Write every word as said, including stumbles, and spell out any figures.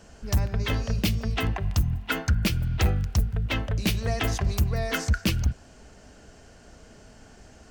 He lets me rest.